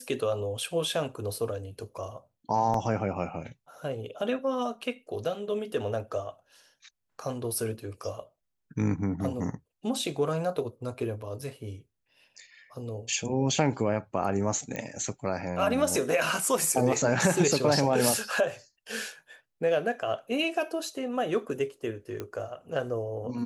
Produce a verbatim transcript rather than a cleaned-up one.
けど、あの、ショーシャンクの空にとか、ああ、はいはいはいはい。はい。あれは結構何度見てもなんか感動するというか、うん、うん、うん、うあの、ん。もしご覧になったことなければ、ぜひ、あの、ショーシャンクはやっぱありますね。そこらあります辺も。よね。あ、そうですあります、あよね。ります。そこら失礼しました。辺もあります。はい。だからなんか映画として、まあよくできてるというか、あの、う